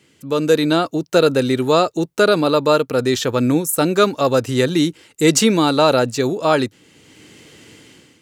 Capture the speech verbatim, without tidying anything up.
ಬಂದರಿನ ಉತ್ತರದಲ್ಲಿರುವ ಉತ್ತರ ಮಲಬಾರ್ ಪ್ರದೇಶವನ್ನು ಸಂಗಮ್ ಅವಧಿಯಲ್ಲಿ ಎಝಿಮಾಲಾ ರಾಜ್ಯವು ಆಳಿತು.